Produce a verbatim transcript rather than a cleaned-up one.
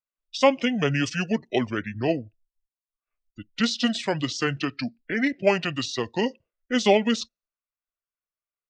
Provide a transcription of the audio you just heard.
something many of you would already know. The distance from the center to any point in the circle is always